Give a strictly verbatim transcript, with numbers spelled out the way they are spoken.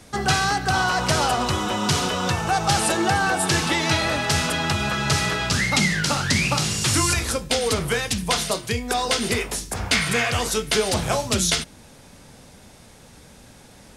Toen ik geboren werd, was dat ding al een hit. Net als het Wilhelmus.